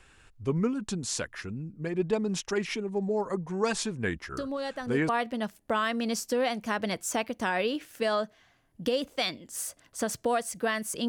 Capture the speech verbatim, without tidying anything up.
The militant section made a demonstration of a more aggressive nature. Sumulat ang they Department of Prime Minister and Cabinet Secretary Phil Gaethens sa Sports Grants Incorporated